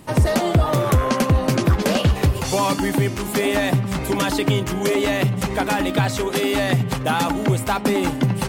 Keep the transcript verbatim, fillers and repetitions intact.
Bon briefing pour faire, tout ma shaking jouer, Kaka les cachots, da who is tapé.